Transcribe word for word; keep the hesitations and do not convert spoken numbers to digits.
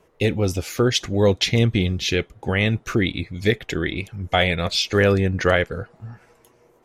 It was the first World Championship Grand Prix victory by an Australian driver.